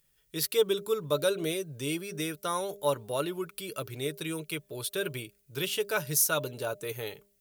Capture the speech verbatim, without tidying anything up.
इसके बिल्कुल बगल में, देवी देवताओं और बॉलीवुड की अभिनेत्रियों के पोस्टर भी, दृश्य का हिस्सा बन जाते हैं.